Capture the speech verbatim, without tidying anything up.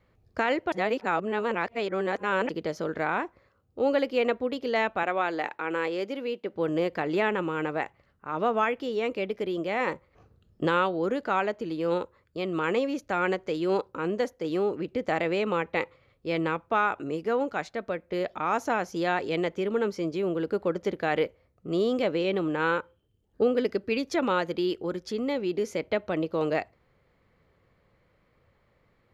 கல்பனாடி கவனமாக ராக்கையிரோன்னு தான் கிட்ட சொல்கிறா. உங்களுக்கு என்ன பிடிக்கல பரவாயில்ல, ஆனால் எதிர் வீட்டு பொண்ணு கல்யாணமானவ, அவள் வாழ்க்கையை ஏன் கெடுக்கிறீங்க? நான் ஒரு காலத்திலையும் என் மனைவி ஸ்தானத்தையும் அந்தஸ்தையும் விட்டு தரவே மாட்டேன். என் அப்பா மிகவும் கஷ்டப்பட்டு ஆசாசியாக என்னை திருமணம் செஞ்சு உங்களுக்கு கொடுத்துருக்காரு. நீங்கள் வேணும்னா உங்களுக்கு பிடிச்ச மாதிரி ஒரு சின்ன வீடு செட்டப் பண்ணிக்கோங்க.